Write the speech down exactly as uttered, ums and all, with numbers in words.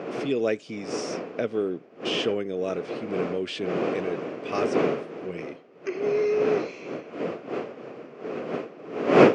feel like he's ever showing a lot of human emotion in a positive way.